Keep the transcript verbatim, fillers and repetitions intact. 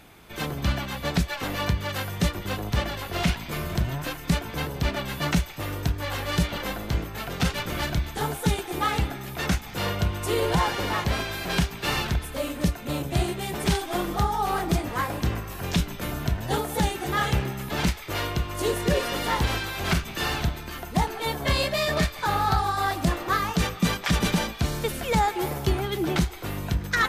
This love you've given me, I